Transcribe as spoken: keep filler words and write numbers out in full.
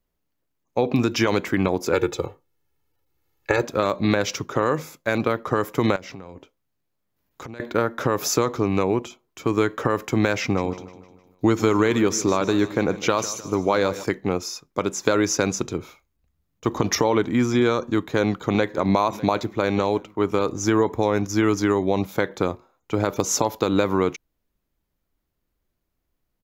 Open the Geometry Nodes editor. Add a Mesh to Curve and a Curve to Mesh node. Connect a Curve Circle node to the Curve to Mesh node. With the radius slider you can adjust the wire thickness, but it's very sensitive. To control it easier, you can connect a Math Multiply node with a zero point zero zero one factor to have a softer leverage.